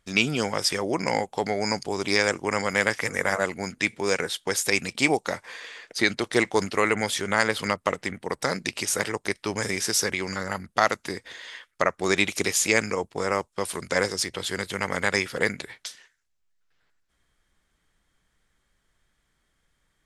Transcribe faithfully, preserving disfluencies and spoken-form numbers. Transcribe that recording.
niño hacia uno, o cómo uno podría de alguna manera generar algún tipo de respuesta inequívoca. Siento que el control emocional es una parte importante y quizás lo que tú me dices sería una gran parte para poder ir creciendo o poder af- afrontar esas situaciones de una manera diferente.